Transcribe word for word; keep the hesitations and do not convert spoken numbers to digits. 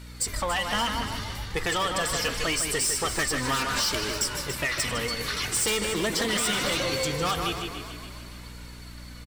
to collect that, because all it does is replace the slippers and lampshades, effectively. Same, literally the same thing, you do not need